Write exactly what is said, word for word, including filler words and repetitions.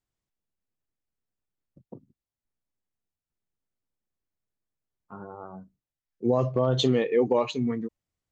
Ah, o One Punch Man, eu gosto muito.